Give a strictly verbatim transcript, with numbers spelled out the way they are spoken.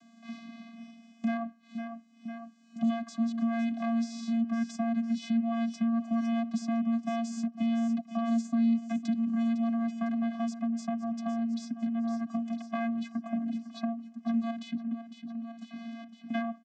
Jax was great, I was super excited that she wanted to record an episode with us, and honestly, I didn't really want to refer to my husband several times, and it was a couple of hours recording, so I'm glad she's glad she's glad she's glad she's